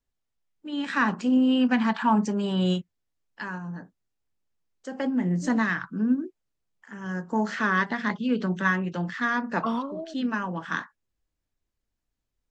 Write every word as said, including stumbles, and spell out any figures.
มีค่ะที่บรรทัดทองจะมีเอ่อจะเป็นเหมือนสนามเอ่อโกคาร์ทนะคะที่อยู่ตรงกลางอยู่ตรงข้ามกับอ๋อคุกกี้เมาอะค่ะ